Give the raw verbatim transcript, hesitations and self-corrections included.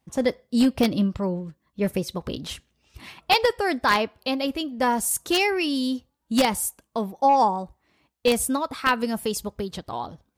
so that you can improve your Facebook page. And the third type, and I think the scariest of all, is not having a Facebook page at all.